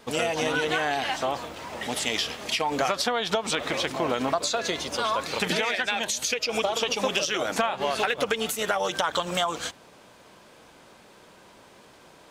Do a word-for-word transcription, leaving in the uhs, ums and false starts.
Nie, nie, nie, nie. Co? Mocniejszy. Wciąga. Zacząłeś dobrze, kurczę, kulę. No. Na trzeciej ci coś tak trochę. Ty widziałeś, jak na trzecią, mu, trzecią uderzyłem. Ta. Ale to by nic nie dało i tak. On miał...